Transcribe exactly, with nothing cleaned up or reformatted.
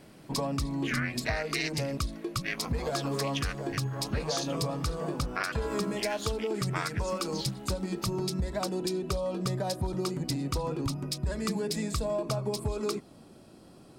We gon' do this argument. Make I no wrong, make I no wrong. Say make I follow you the ball. Tell me truth, make I know the doll. Make I follow you the ball. Tell me what is up, I go follow you.